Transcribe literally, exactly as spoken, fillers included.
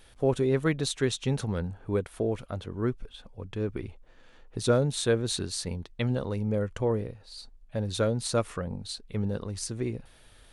For to every distressed gentleman who had fought under Rupert or Derby, his own services seemed eminently meritorious, and his own sufferings eminently severe.